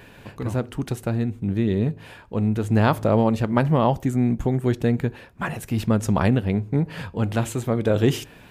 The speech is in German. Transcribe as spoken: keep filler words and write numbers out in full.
Genau. Deshalb tut das da hinten weh und das nervt aber und ich habe manchmal auch diesen Punkt, wo ich denke, Mann, jetzt gehe ich mal zum Einrenken und lass das mal wieder richten.